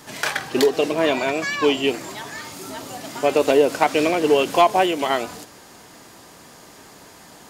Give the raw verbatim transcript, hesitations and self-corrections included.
chỉ lụa tao nó hay làm ăn vui riêng và tao thấy ở khắp cho nó chỉ lụa cọp hay mà ăn